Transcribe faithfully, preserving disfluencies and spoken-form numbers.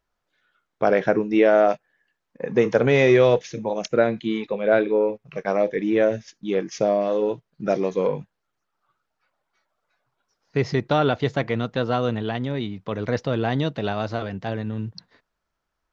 para dejar un día eh, de intermedio, pues, un poco más tranqui, comer algo, recargar baterías y el sábado darlo todo. Sí, sí, toda la fiesta que no te has dado en el año y por el resto del año te la vas a aventar en un,